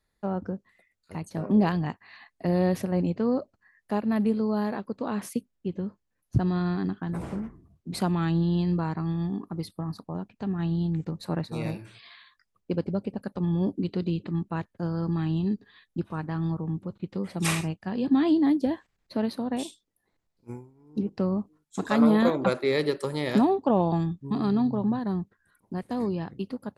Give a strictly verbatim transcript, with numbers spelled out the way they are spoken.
Kalau aku kacau. Kacau Enggak, ya. enggak. Eh, selain itu, karena di luar aku tuh asik gitu sama anak-anak tuh. Bisa main bareng, habis pulang sekolah kita main gitu, sore-sore. Iya. Tiba-tiba kita ketemu gitu di tempat eh, main, di padang rumput gitu sama mereka. Ya main aja, sore-sore Hmm, gitu. suka Makanya nongkrong berarti ya jatuhnya ya. nongkrong, heeh, nongkrong Hmm, bareng. Nggak tahu oke, ya, oke. itu kata